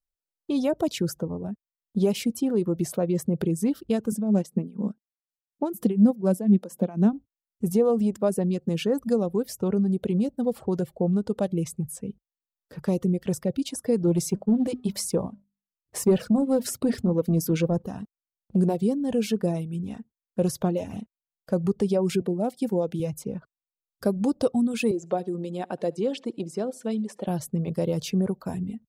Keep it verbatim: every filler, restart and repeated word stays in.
И я почувствовала. Я ощутила его бессловесный призыв и отозвалась на него. Он, стрельнув глазами по сторонам, сделал едва заметный жест головой в сторону неприметного входа в комнату под лестницей. Какая-то микроскопическая доля секунды, и все. Сверхновая вспыхнула внизу живота, мгновенно разжигая меня, распаляя, как будто я уже была в его объятиях, как будто он уже избавил меня от одежды и взял своими страстными горячими руками.